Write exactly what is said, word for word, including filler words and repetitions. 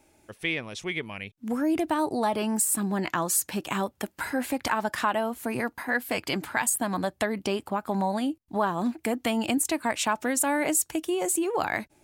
Or fee unless we get money. Worried about letting someone else pick out the perfect avocado for your perfect impress them on the third date guacamole? Well, good thing Instacart shoppers are as picky as you are.